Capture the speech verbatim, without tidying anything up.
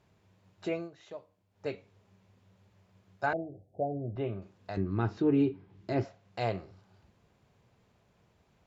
Chng Seok Tik, Tan Chuan Jin, and Masuri S N.